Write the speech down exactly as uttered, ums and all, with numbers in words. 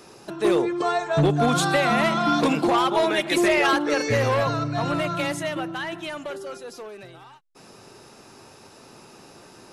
हो वो पूछते हैं तुम ख्वाबों में किसे याद करते हो, हम उन्हें कैसे बताएं कि हम बरसों से सोए नहीं।